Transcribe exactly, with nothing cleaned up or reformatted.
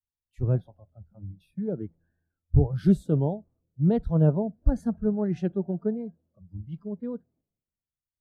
Turel sont en train de travailler dessus avec, pour justement mettre en avant pas simplement les châteaux qu'on connaît, comme le Vicomte et autres,